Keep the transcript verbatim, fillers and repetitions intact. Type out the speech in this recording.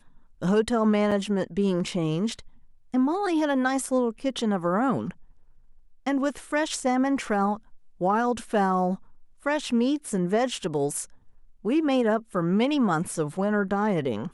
the hotel management being changed, and Molly had a nice little kitchen of her own. And with fresh salmon trout, wild fowl, fresh meats and vegetables, we made up for many months of winter dieting.